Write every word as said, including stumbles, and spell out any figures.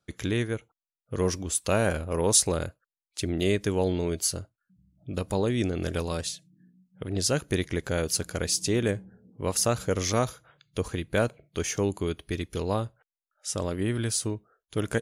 и клевер, рожь густая, рослая, темнеет и волнуется. До половины налилась. В низах перекликаются коростели, в овсах и ржах то хрипят, то щелкают перепела. Соловей в лесу только